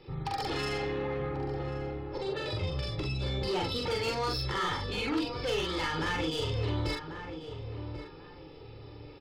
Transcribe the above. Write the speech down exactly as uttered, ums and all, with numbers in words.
Y aquí tenemos a Luis de la Margue.